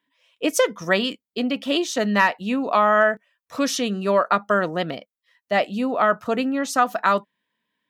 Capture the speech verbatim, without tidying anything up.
it's a great indication that you are pushing your upper limit, that you are putting yourself out.